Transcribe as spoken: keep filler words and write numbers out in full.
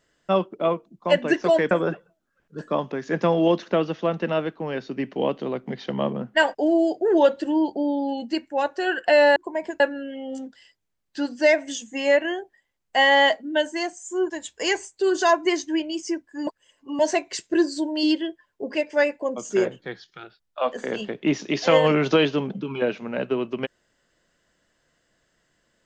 Não, o Complex, é ok. The Complex. Então o outro que estavas a falar não tem nada a ver com esse, o Deepwater, lá como é que se chamava? Não, o, o outro, o Deepwater, uh, como é que... Um, tu deves ver, uh, mas esse, esse tu já desde o início que consegues presumir o que é que vai acontecer. Ok, o que é que se passa? Ok, assim, ok. E, e são uh, os dois do, do mesmo, né? Do, do mesmo.